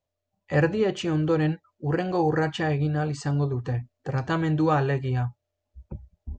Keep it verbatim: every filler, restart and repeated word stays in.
Erdietsi ondoren, hurrengo urratsa egin ahal izango dute, tratamendua alegia.